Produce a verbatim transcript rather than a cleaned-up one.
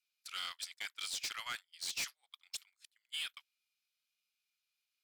возникает разочарование. Из-за чего? Потому что мы хотим не этого.